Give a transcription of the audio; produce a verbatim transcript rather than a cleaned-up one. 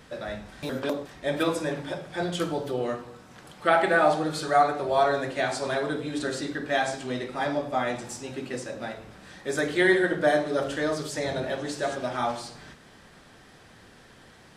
At night, and built, and built an impenetrable door. Crocodiles would have surrounded the water in the castle, and I would have used our secret passageway to climb up vines and sneak a kiss at night. As I carried her to bed, we left trails of sand on every step of the house.